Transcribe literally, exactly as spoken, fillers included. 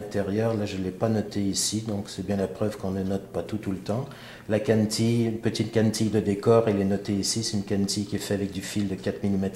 L'intérieur, là je ne l'ai pas noté ici, donc c'est bien la preuve qu'on ne note pas tout tout le temps. La cantille, une petite cantille de décor, elle est notée ici, c'est une cantille qui est faite avec du fil de quatre millimètres